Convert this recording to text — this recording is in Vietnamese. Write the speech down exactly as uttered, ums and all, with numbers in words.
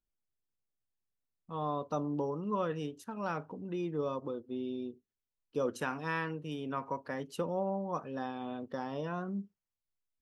Ờ, tầm bốn người thì chắc là cũng đi được, bởi vì kiểu Tràng An thì nó có cái chỗ gọi là cái